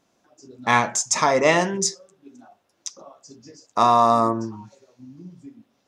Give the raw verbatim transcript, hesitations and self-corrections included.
At tight end, um,